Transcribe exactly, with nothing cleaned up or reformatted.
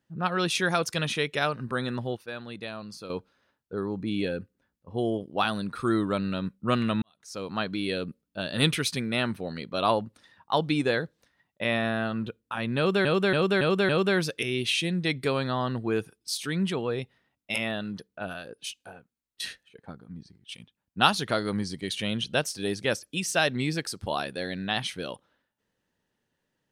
I'm not really sure how it's going to shake out and bringing the whole family down, so there will be a, a whole Wyland crew running them, running amok, so it might be a, a an interesting NAMM for me, but I'll I'll be there. And I know there know there know there know there know there's a shindig going on with Stringjoy and uh, uh Chicago Music Exchange. Not Chicago Music Exchange, that's today's guest. Eastside Music Supply there in Nashville.